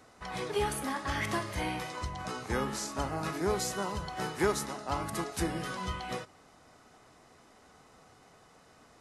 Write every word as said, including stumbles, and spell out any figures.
Wiosna, ach to ty. Wiosna, wiosna, wiosna, ach to ty.